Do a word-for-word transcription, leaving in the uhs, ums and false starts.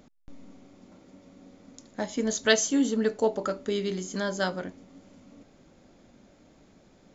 афина спроси у землекопа как появились динозавры